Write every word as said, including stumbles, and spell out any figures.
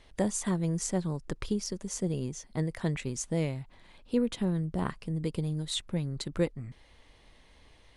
Thus, having settled the peace of the cities and the countries there, he returned back in the beginning of spring to Britain.